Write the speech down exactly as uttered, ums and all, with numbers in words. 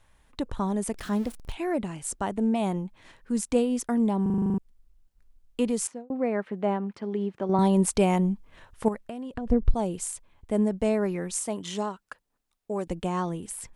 looked upon as a kind of paradise by the men whose days are numbered. It is so rare for them to leave the lion's den for any other place than the barriers Saint Jacques or the galleys.